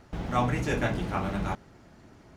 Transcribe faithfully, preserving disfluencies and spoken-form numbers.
เราไม่ได้เจอกันกี่ครั้งแล้วนะครับ